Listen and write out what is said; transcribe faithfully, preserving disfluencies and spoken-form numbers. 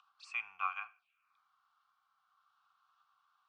syndare.